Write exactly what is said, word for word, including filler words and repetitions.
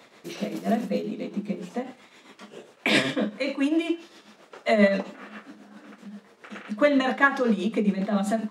di scegliere, vedi le etichette, e quindi eh, quel mercato lì che diventava sempre